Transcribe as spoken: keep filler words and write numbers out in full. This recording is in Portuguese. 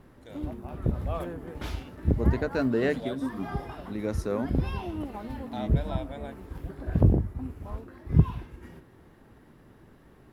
Vou ter que atender aqui a ligação. Ah, vai lá, vai lá.